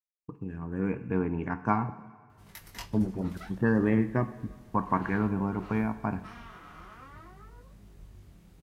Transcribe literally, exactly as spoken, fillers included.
Porque no debe de venir acá como competencia de Bélgica por parte de la Unión Europea para